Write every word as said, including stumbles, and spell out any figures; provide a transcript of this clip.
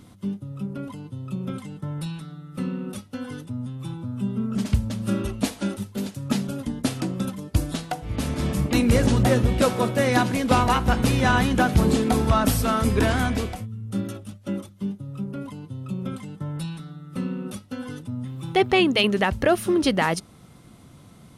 Nem mesmo o dedo que eu cortei abrindo a lata e ainda continua sangrando. Dependendo da profundidade